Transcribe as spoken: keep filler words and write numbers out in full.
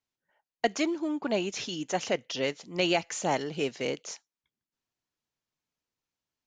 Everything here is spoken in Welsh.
Ydyn nhw'n gwneud hyd a lledrith neu Excel hefyd?